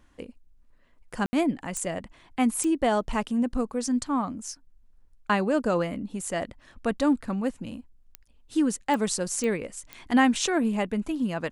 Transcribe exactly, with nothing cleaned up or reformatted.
"Come in," I said, "and see Belle packing the pokers and tongs." "I will go in," he said, "but don't come with me." He was ever so serious, and I'm sure he had been thinking of it